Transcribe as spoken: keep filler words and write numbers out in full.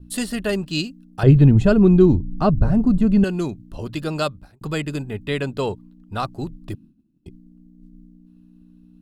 చేసే టైంకి ఐదు నిమిషాల ముందు ఆ బ్యాంకు ఉద్యోగి నన్ను భౌతికంగా బ్యాంకు బయటకు నెట్టేయడంతో నాకు తిప్పేసింది.